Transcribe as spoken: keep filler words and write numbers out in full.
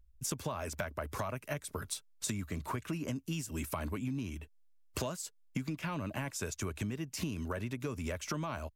Supplies backed by product experts, so you can quickly and easily find what you need. Plus, you can count on access to a committed team ready to go the extra mile